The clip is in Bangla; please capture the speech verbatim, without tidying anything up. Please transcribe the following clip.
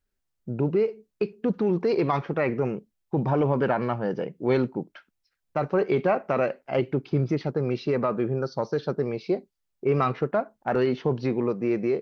ডুবে একটু তুলতে এই মাংসটা একদম খুব ভালোভাবে রান্না হয়ে যায়, ওয়েল কুকড। তারপরে এটা তারা একটু খিমচির সাথে মিশিয়ে বা বিভিন্ন সসের সাথে মিশিয়ে এই মাংসটা আর ওই সবজিগুলো দিয়ে দিয়ে